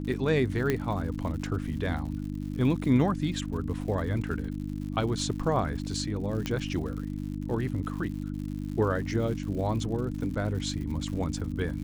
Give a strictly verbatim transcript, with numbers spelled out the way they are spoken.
It lay very high upon a turfy down. In looking northeastward before I entered it, I was surprised to see a large estuary, or even creek, where I judged Wandsworth and Battersea must once have been.